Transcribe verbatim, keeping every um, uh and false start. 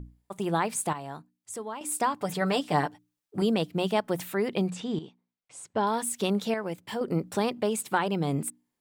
healthy lifestyle, so why stop with your makeup? We make makeup with fruit and tea, spa skincare with potent plant-based vitamins,